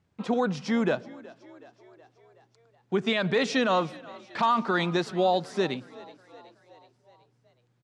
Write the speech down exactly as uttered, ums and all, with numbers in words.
towards Judah with the ambition of conquering this walled city.